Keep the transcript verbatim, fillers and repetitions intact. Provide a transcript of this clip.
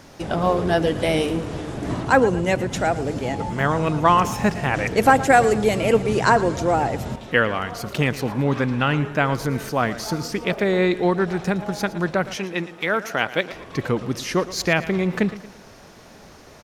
A whole nother day. I will never travel again. But Marilyn Ross had had it. If I travel again, it'll be I will drive. Airlines have canceled more than nine thousand flights since the F A A ordered a ten percent reduction in air traffic to cope with short staffing and con-